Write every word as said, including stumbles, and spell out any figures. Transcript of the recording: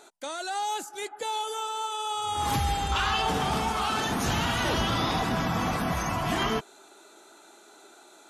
Kalashnikova!